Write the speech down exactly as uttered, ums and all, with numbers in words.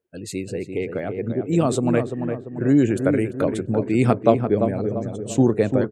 Eli siis ei keikka jälkeen. Ihan semmoinen ryysystä rikkaukset. Me oltiin ihan tappiomieltä surkeinta